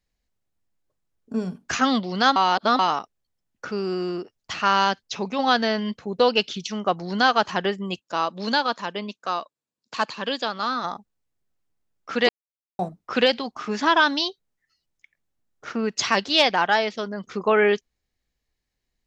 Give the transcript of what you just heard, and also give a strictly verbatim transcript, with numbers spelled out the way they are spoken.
응. 각 문화마다 그 다 적용하는 도덕의 기준과 문화가 다르니까, 문화가 다르니까 다 다르잖아. 그래, 어. 그래도 그 사람이 그 자기의 나라에서는 그걸